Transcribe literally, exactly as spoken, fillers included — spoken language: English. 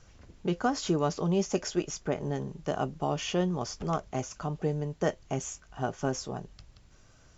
because she was only six weeks pregnant the abortion was not as complimented as her first one